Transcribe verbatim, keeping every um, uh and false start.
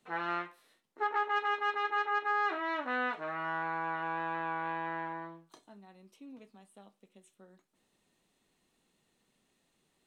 I'm not in tune with myself because for